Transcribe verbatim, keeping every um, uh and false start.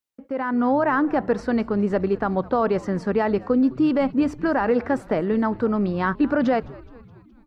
Permetteranno ora anche a persone con disabilità motorie, sensoriali e cognitive di esplorare il castello in autonomia. Il progetto